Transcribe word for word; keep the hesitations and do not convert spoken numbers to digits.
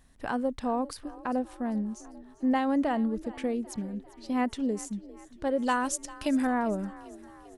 to other talks with other friends, and now and then with the tradesmen she had to listen. But at last came her hour.